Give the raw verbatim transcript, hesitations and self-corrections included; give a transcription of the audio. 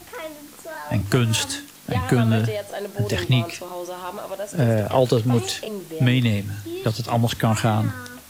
en kunst en kunde en techniek uh, altijd moet meenemen. Dat het anders kan gaan